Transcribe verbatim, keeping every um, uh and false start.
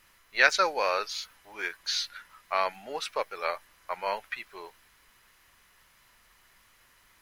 Yazawa's works are most popular among people.